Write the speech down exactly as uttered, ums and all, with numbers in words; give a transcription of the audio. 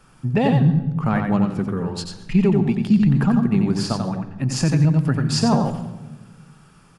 "Then," cried one of the girls, "Peter will be keeping company with someone and setting up for himself."